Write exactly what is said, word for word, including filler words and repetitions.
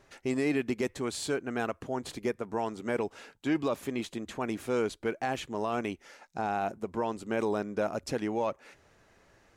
he needed to get to a certain amount of points to get the bronze medal. Dubler finished in twenty-first, but Ash Maloney, uh, the bronze medal. And uh, I tell you what,